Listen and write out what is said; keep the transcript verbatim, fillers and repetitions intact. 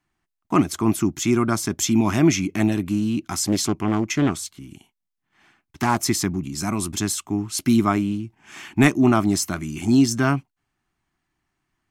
Konec konců příroda se přímo hemží energií a smysluplnou činností. Ptáci se budí za rozbřesku, zpívají, neúnavně staví hnízda